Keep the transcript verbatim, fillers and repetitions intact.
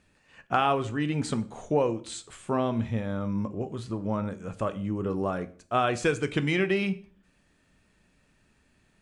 I was reading some quotes from him. What was the one I thought you would have liked? Uh, he says, the community